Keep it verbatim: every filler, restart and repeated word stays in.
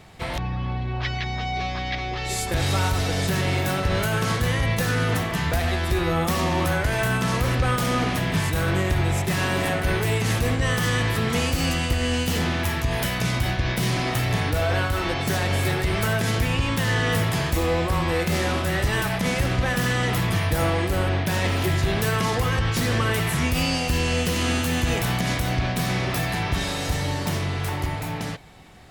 Step out the train, alone and down, back into the home where I was born. Sun in the sky never reached the night to me. Blood on the tracks and they must be mine. Pull on the hill and I feel fine. Don't look back 'cause you know what you might see.